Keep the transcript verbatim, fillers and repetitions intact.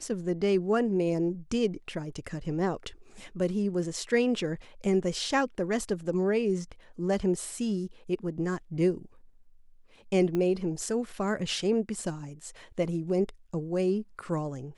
of the day, one man did try to cut him out, but he was a stranger, and the shout the rest of them raised let him see it would not do, and made him so far ashamed besides that he went away crawling.